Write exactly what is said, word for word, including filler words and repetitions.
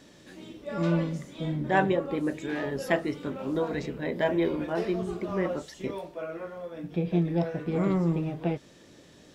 Mm, Damian temat sacristan no resho kai Damian Martin tik mai papske. Que gente loca que tenía